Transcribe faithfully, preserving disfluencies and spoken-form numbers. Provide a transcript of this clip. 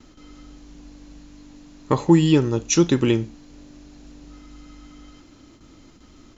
охуенно че ты блин